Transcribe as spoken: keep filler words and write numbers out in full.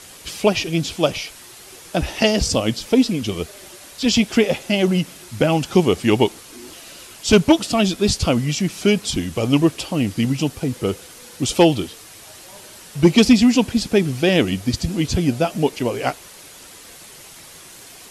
flesh against flesh, and hair sides facing each other to actually create a hairy bound cover for your book. So book size at this time was usually referred to by the number of times the original paper was folded. Because these original pieces of paper varied, this didn't really tell you that much about the act.